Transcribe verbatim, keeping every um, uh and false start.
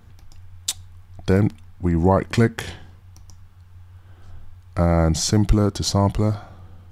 Then we right click and simpler to sampler,